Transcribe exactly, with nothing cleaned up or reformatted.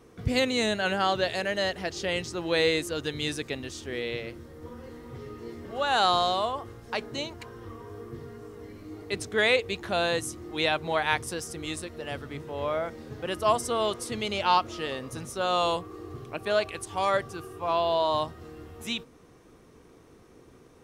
Opinion on how the internet had changed the ways of the music industry. Well, I think it's great because we have more access to music than ever before, but it's also too many options, and so I feel like it's hard to fall deep